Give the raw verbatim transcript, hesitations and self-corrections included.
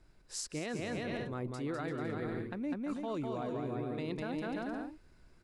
Scan, Scan them, my dear Irene. I may, I may call you Irene, mayn't I?